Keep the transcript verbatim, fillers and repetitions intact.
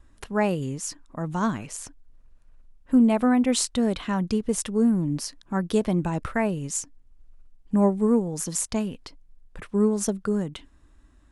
Thrace, or vice, who never understood how deepest wounds are given by praise, nor rules of state, but rules of good.